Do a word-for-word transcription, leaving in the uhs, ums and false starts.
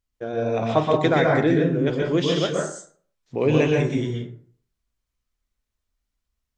آه، حطه كده على الجريل انه ياخد وش بس. بقول لك ايه،